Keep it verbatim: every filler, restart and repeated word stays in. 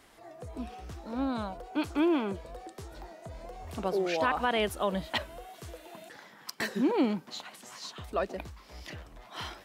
Mm. Mm-mm. Aber so oh. stark war der jetzt auch nicht. mm. Scheiße, das ist scharf, Leute.